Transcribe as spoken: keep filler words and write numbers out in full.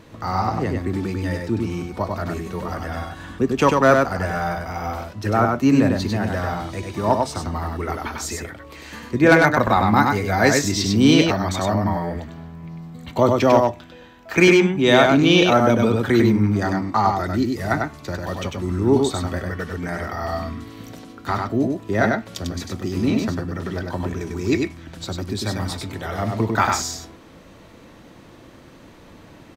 A yang creamingnya itu di pot tadi itu ada milk coklat, ada uh, gelatin, dan di sini ada egg yolk sama gula pasir. Jadi langkah pertama ya guys, di sini Mas Awan mau kocok krim ya. Ini uh, double cream yang A tadi ya. Saya kocok dulu sampai benar-benar um, kaku ya, sampai seperti ini, sampai benar-benar completely whip. Setelah itu saya masukin ke dalam kulkas.